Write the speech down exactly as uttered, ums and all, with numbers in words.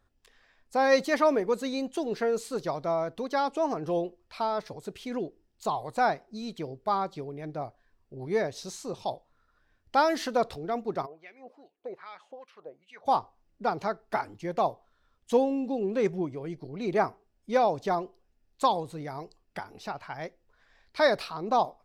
在介绍美国之音纵深视角的独家专访中，他首次披露，早在一九八九年的五月十四号，当时的统战部长严明户对他说出的一句话，让他感觉到中共内部有一股力量要将赵紫阳赶下台。他也谈到，